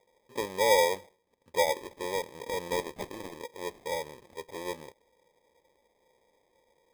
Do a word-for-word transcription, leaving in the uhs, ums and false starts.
they know that if they went and made a treaty with, um, with the Indians.